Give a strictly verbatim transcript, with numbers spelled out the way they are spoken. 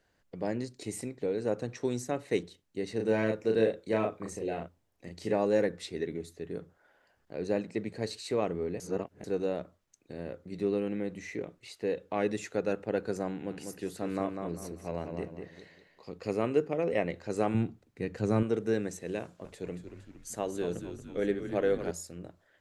Bence kesinlikle öyle. Zaten çoğu insan fake. Yaşadığı hayatları ya mesela e, kiralayarak bir şeyleri gösteriyor. Ya özellikle birkaç kişi var böyle. Sıra- Sırada e, videolar önüme düşüyor. İşte ayda şu kadar para kazanmak istiyorsan ne yapmalısın falan diye. Ka- Kazandığı para yani kazan ya kazandırdığı mesela atıyorum sallıyorum. Öyle bir para yok aslında.